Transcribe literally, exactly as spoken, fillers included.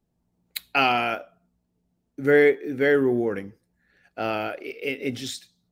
Uh, very, very rewarding. Uh, it, it just